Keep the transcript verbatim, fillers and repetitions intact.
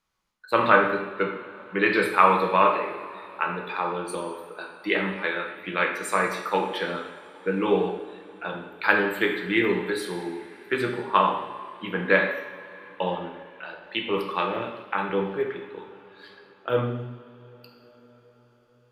Sometimes the, the religious powers of our day and the powers of uh, the empire, if you like, society, culture, the law, um, can inflict real visceral, physical harm, even death, on uh, people of colour and on queer people. Um,